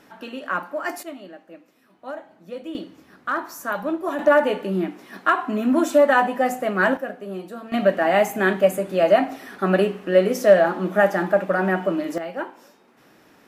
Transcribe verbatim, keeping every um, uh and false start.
के लिए आपको अच्छे नहीं लगते। और यदि आप साबुन को हटा देते हैं, आप नींबू शहद आदि का इस्तेमाल करते हैं, जो हमने बताया स्नान कैसे किया जाए, हमारी प्लेलिस्ट मुखड़ा चांद का टुकड़ा में आपको मिल जाएगा।